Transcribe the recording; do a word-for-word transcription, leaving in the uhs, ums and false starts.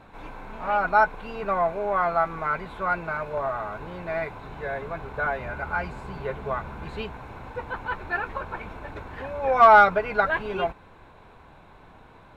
啊，垃圾咯，我啊南嘛你选啊，哇，你呢是啊，阮就知啊，那 I C 啊，你看，你see？哇，俾你垃圾咯。